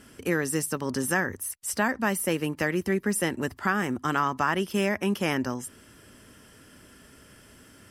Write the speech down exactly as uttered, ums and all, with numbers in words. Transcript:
irresistible desserts. Start by saving thirty-three percent with Prime on all body care and candles.